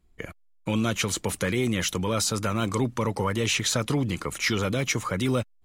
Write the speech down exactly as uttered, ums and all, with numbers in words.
Он начал с повторения, что была создана группа руководящих сотрудников, в чью задачу входило